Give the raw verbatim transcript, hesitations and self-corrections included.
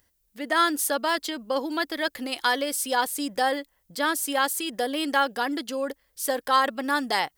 विधान सभा च बहुमत रक्खने आह्‌ले सियासी दल जां सियासी दलें दा गंढ जोड़ सरकार बनांदा ऐ।